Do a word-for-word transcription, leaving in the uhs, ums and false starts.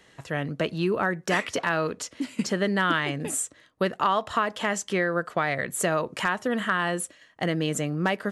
Catherine, but you are decked out to the nines with all podcast gear required. So Catherine has an amazing microphone